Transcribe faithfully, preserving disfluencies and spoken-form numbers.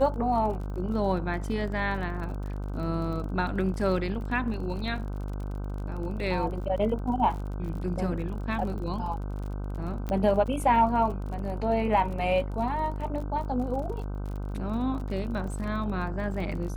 nước đúng không? Đúng rồi, và chia ra là uh, bảo đừng chờ đến lúc khát mới uống nhá. Và uống đều. À, đừng chờ đến lúc khát à? Ừ, đừng chờ đến lúc khát mới uống. Đó. Bình thường bà biết sao không? Bình thường tôi làm mệt quá, khát nước quá tôi mới uống ấy. Đó, thế bảo sao mà da rẻ rồi